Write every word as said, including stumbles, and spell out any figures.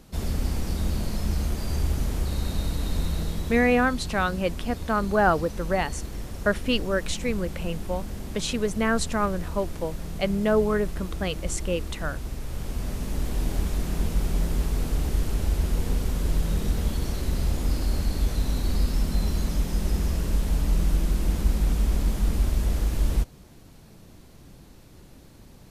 Mary Armstrong had kept on well with the rest. Her feet were extremely painful, but she was now strong and hopeful, and no word of complaint escaped her.